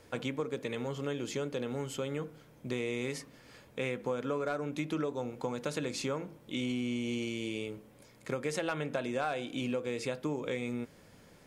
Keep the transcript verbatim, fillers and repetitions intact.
Aquí porque tenemos una ilusión, tenemos un sueño de es, eh, poder lograr un título con, con esta selección, y creo que esa es la mentalidad y, y lo que decías tú, en,